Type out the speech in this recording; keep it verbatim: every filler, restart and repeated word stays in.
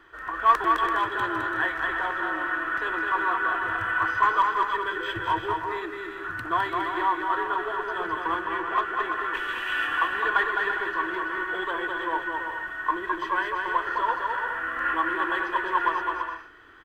Chicago in two thousand eight, two thousand seven, something like that. I signed up for a championship. I walked in, naive, young. I didn't know what was going on, bro. I knew one thing. I'm here to make a difference. I'm here to do all the haters off. I'm here to train for myself, and I'm here to make something of myself.